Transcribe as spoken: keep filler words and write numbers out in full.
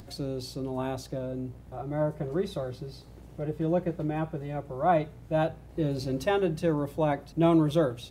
Texas and Alaska and uh, American resources. But if you look at the map in the upper right, that is intended to reflect known reserves.